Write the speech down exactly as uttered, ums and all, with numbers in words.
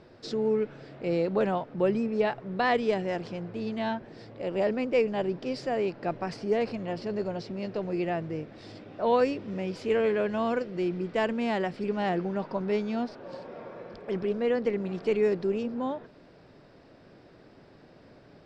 Sur, eh, bueno, Bolivia, varias de Argentina, eh, realmente hay una riqueza de capacidad de generación de conocimiento muy grande. Hoy me hicieron el honor de invitarme a la firma de algunos convenios, el primero entre el Ministerio de Turismo